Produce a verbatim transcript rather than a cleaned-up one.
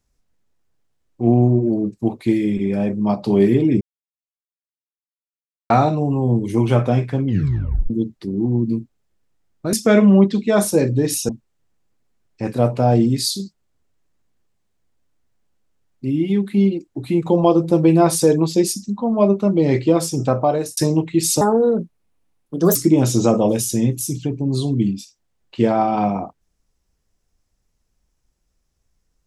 O, porque aí matou ele, ah, no, no- o jogo já tá encaminhando tudo. Mas espero muito que a série dê certo, retratar isso. E o que, o que incomoda também na série, não sei se te incomoda também, é que assim, tá parecendo que são duas crianças adolescentes enfrentando zumbis. Que a,